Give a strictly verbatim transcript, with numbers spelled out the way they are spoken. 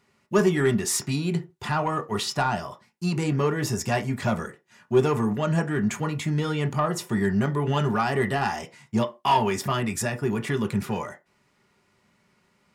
Whether you're into speed, power, or style, eBay Motors has got you covered. With over one hundred twenty-two million parts for your number one ride or die, you'll always find exactly what you're looking for.